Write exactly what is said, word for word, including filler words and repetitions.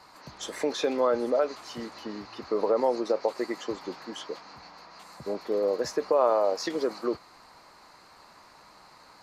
ce fonctionnement animal qui, qui, qui peut vraiment vous apporter quelque chose de plus, quoi. Donc euh, restez pas, si vous êtes bloqué